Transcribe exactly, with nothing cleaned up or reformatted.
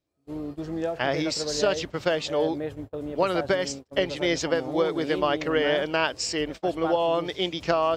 Uh, he's such a professional, one of the best engineers I've ever worked with in my career, and that's in Formula One, IndyCar,